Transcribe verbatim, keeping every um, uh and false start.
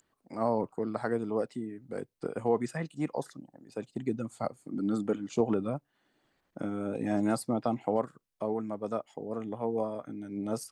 اه كل حاجة دلوقتي بقت، هو بيسهل كتير أصلا، يعني بيسهل كتير جدا ف- ف- بالنسبة للشغل ده. آه، يعني أنا سمعت عن حوار أول ما بدأ، حوار اللي هو إن الناس